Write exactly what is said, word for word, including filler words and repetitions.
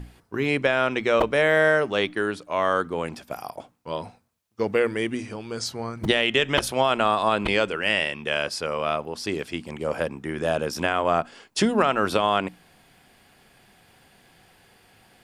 Rebound to Gobert. Lakers are going to foul. Well, Gobert, maybe he'll miss one. Yeah, he did miss one uh, on the other end. Uh, so uh, we'll see if he can go ahead and do that. As now uh, two runners on.